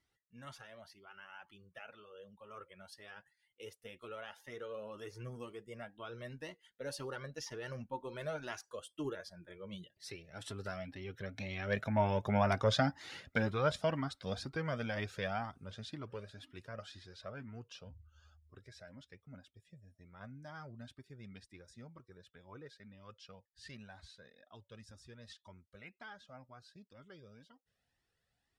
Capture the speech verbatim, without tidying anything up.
No sabemos si van a pintarlo de un color que no sea este color acero desnudo que tiene actualmente, pero seguramente se vean un poco menos las costuras, entre comillas. Sí, absolutamente. Yo creo que a ver cómo, cómo va la cosa. Pero de todas formas, todo este tema de la F A A, no sé si lo puedes explicar o si se sabe mucho, porque sabemos que hay como una especie de demanda, una especie de investigación, porque despegó el S N ocho sin las eh, autorizaciones completas o algo así. ¿Tú has leído de eso?